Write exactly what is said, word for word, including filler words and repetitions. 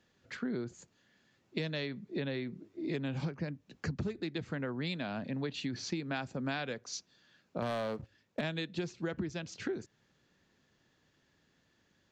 truth in a in a in a completely different arena in which you see mathematics, uh, and it just represents truth.